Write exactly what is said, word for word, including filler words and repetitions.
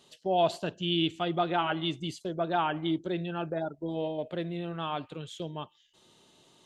spostati, fai i bagagli, sdisfai i bagagli, prendi un albergo, prendine un altro, insomma.